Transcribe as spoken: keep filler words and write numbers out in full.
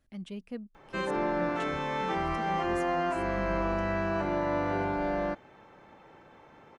And Jacob kissed Rachel and lifted up his face and wept.